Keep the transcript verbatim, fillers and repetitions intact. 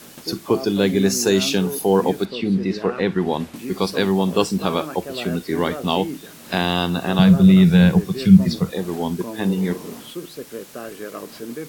to put the legalization for opportunities for everyone, because everyone doesn't have an opportunity right now, and and I believe uh, opportunities for everyone, depending your